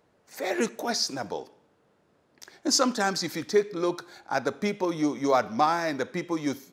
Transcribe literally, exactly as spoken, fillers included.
Very questionable. And sometimes if you take a look at the people you, you admire and the people you